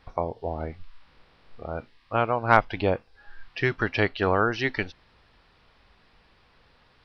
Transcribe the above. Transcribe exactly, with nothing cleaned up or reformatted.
outline. But I don't have to get too particular, as you can